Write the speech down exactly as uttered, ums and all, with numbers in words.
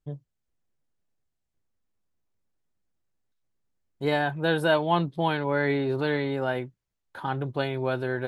Yeah, there's that one point where he's literally like contemplating whether